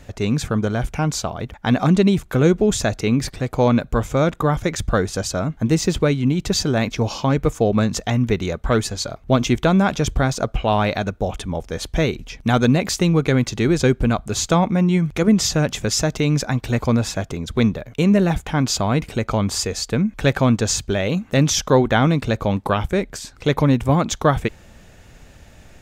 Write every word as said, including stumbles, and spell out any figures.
settings from the left hand side, and underneath global settings click on preferred graphics processor, and this is where you need to select your high performance NVIDIA processor. Once you've done that, just press apply at the bottom of this page. Now the next thing we're going to do is open up the start menu, go in search for settings and click on the settings window. In the left hand side click on system, click on display, then scroll down and click on graphics, click on advanced graphics.